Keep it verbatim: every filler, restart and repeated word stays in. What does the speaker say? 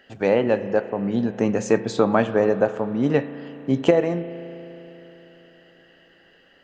velha da família, tende a ser a pessoa mais velha da família, e querendo